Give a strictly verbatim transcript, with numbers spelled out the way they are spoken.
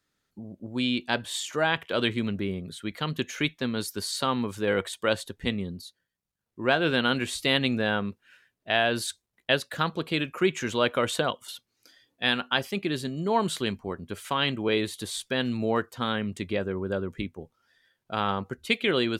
we abstract other human beings. We come to treat them as the sum of their expressed opinions, rather than understanding them as, as complicated creatures like ourselves. And I think it is enormously important to find ways to spend more time together with other people, um, particularly with